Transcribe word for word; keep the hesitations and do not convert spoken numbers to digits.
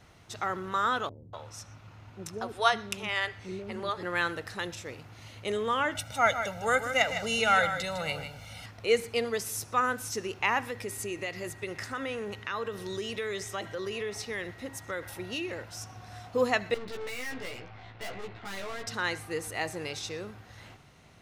are models of what can and will around the country. In large part, the work that we are doing is in response to the advocacy that has been coming out of leaders like the leaders here in Pittsburgh for years, who have been demanding that we prioritize this as an issue,